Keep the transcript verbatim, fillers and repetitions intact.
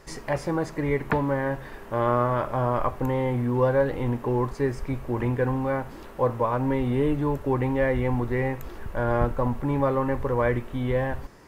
S M S create को मैं आ, आ, अपने यू आर एल इनकोड से इसकी कोडिंग करूँगा और बाद में ये जो कोडिंग है ये मुझे कंपनी वालों ने प्रोवाइड की है।